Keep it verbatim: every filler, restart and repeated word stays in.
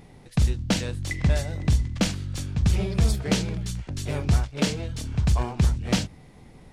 It just fell. Pain and scream in my head, on my neck.